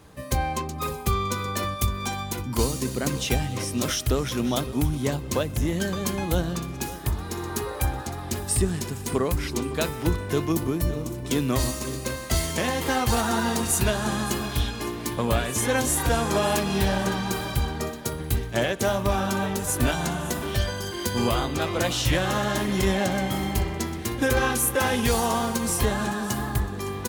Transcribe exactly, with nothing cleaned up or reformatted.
Годы промчались, но что же могу я поделать? Все это в прошлом, как будто бы было в кино. Это вальс наш, вальс расставания. Это вальс наш, вам на прощание. Расстаемся,